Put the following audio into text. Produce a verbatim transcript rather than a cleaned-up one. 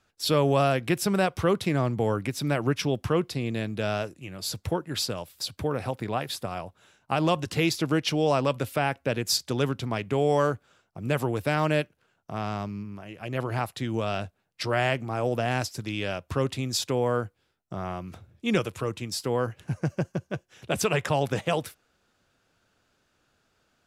So uh, get some of that protein on board, get some of that ritual protein, and, uh, you know, support yourself, support a healthy lifestyle. I love the taste of Ritual. I love the fact that it's delivered to my door. I'm never without it. Um, I, I never have to uh, drag my old ass to the uh, protein store. Um, you know, the protein store. That's what I call the health